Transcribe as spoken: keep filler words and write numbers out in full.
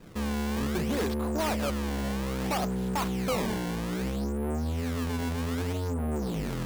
He is quite a... quite a fat dog.